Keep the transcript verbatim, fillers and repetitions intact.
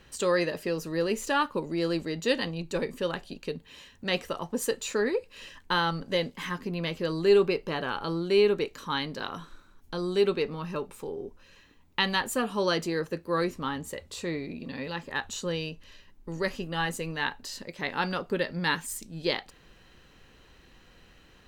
story that feels really stark or really rigid and you don't feel like you can make the opposite true, um, then how can you make it a little bit better, a little bit kinder, a little bit more helpful? And that's that whole idea of the growth mindset too, you know, like actually recognizing that, okay, I'm not good at maths yet.